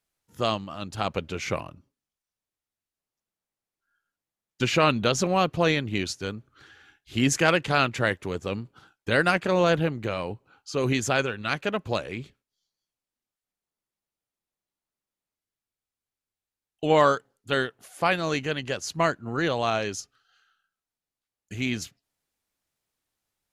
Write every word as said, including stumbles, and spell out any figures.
thumb on top of Deshaun. Deshaun doesn't want to play in Houston. He's got a contract with them. They're not going to let him go. So he's either not going to play or they're finally going to get smart and realize he's